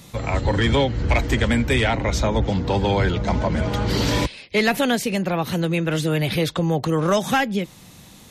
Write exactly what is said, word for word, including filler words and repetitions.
Ha corrido prácticamente y ha arrasado con todo el campamento. En la zona siguen trabajando miembros de O N Ges como Cruz Roja.